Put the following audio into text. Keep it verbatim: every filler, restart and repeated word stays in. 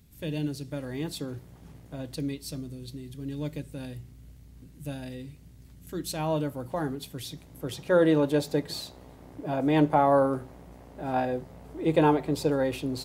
fit in as a better answer uh, to meet some of those needs. When you look at the the fruit salad of requirements for sec for security, logistics, uh, manpower, uh, economic considerations,